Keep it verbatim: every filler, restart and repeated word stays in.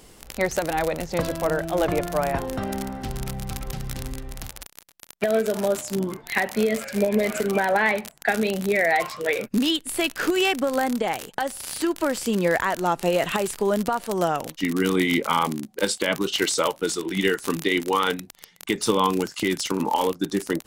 Here's seven Eyewitness News reporter Olivia Peroya. It was the most happiest moment in my life coming here, actually. Meet Sekuye Belende, a super senior at Lafayette High School in Buffalo. She really um, established herself as a leader from day one, gets along with kids from all of the different